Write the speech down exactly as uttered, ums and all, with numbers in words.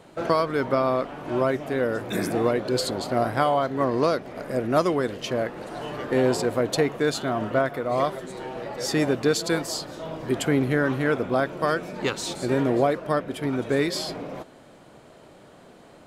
Probably about right there is the right distance. Now how I'm going to look at another way to check is if I take this now and back it off, see the distance between here and here, the black part? Yes. And then the white part between the base?